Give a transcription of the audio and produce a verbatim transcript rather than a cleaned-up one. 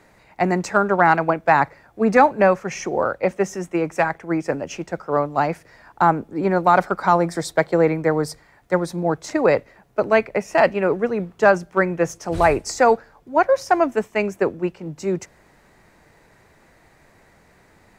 and then turned around and went back. We don't know for sure if this is the exact reason that she took her own life. Um, you know, a lot of her colleagues are speculating there was there was more to it. But like I said, you know, it really does bring this to light. So what are some of the things that we can do to